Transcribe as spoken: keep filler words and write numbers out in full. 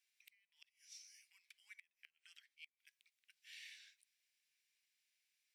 One pointed at another human.